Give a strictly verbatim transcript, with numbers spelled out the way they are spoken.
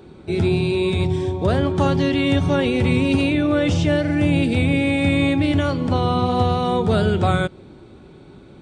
والقدر خيره وشره من الله والبعث